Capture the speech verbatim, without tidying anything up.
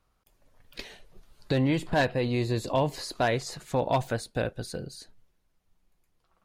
The newspaper uses of space for office purposes.